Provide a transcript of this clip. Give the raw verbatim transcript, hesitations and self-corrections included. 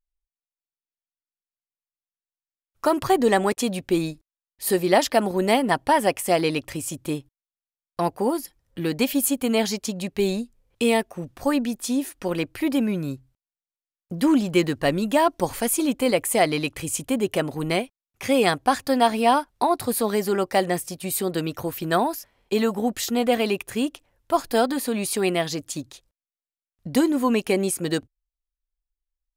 Comme près de la moitié du pays, ce village camerounais n'a pas accès à l'électricité. En cause, le déficit énergétique du pays et un coût prohibitif pour les plus démunis. D'où l'idée de Pamiga pour faciliter l'accès à l'électricité des Camerounais, créer un partenariat entre son réseau local d'institutions de microfinance et le groupe Schneider Electric, porteur de solutions énergétiques. Deux nouveaux mécanismes de